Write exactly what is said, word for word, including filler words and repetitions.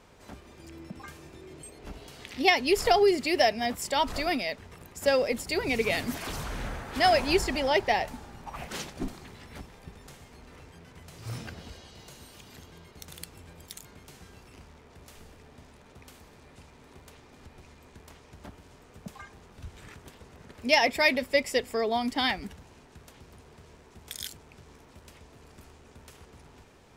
Yeah, it used to always do that, and I stopped doing it. So, it's doing it again. No, it used to be like that. Yeah, I tried to fix it for a long time.